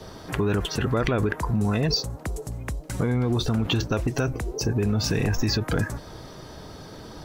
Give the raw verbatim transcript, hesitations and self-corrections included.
poder observarla, a ver cómo es. A mí me gusta mucho este hábitat, se ve, no sé, así súper